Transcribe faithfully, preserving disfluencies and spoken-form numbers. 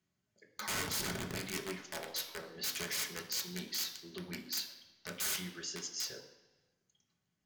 Carlson immediately falls for Mister Schmidt's niece, Louise, but she resists him.